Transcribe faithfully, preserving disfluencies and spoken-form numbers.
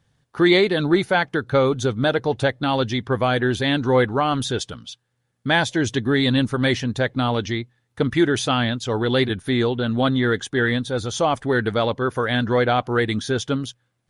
Create and refactor codes of medical technology providers' Android ROM systems. Master's degree in information technology, computer science or related field, and one-year experience as a software developer for Android operating systems